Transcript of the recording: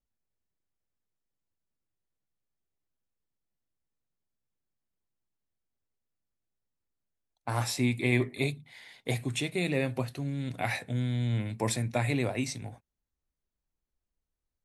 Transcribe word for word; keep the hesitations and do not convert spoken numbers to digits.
Ah, sí, eh, eh, escuché que le habían puesto un, ah, un porcentaje elevadísimo.